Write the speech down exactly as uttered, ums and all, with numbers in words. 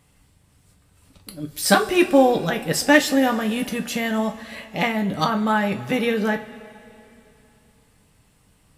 Some people, like especially on my YouTube channel and on my videos I